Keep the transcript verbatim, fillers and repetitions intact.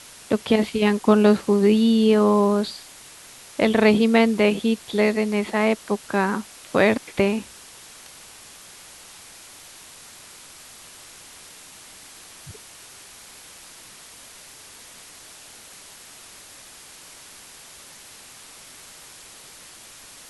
lo que hacían con los judíos, el régimen de Hitler en esa época fuerte.